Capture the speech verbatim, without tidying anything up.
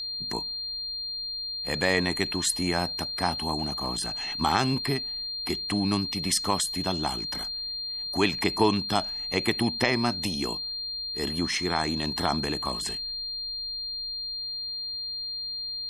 È bene che tu stia attaccato a una cosa, ma anche che tu non ti discosti dall'altra. Quel che conta è che tu tema Dio e riuscirai in entrambe le cose.